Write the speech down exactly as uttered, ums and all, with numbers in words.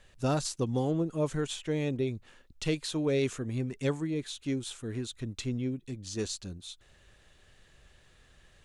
Thus, the moment of her stranding takes away from him every excuse for his continued existence.